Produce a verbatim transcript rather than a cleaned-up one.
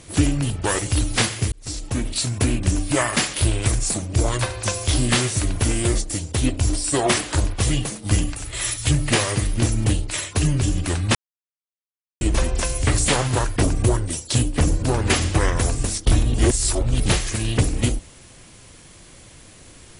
Anybody can get subscription, baby, I can. Someone who cares and dares to get me so completely. You got it in me, you need a minute. Cause I'm not the one to keep you running around. Skeeters told me to dream it.